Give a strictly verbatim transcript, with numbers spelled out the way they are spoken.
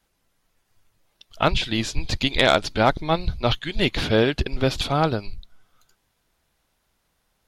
Anschließend ging er als Bergmann nach Güniggfeld in Westfalen.